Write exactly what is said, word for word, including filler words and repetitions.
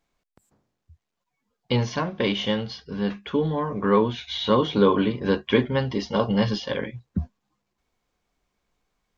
In some patients, the tumor grows so slowly that treatment is not necessary.